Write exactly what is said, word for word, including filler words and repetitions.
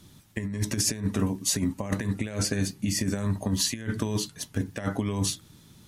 En este centro se imparten clases y se dan conciertos, espectáculos.